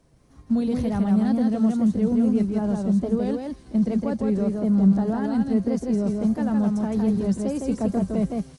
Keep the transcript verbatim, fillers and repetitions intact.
Muy ligera. Mañana tendremos entre uno y diez grados en Teruel, entre cuatro y doce en Montalbán, entre tres y doce en Calamocha y entre seis y catorce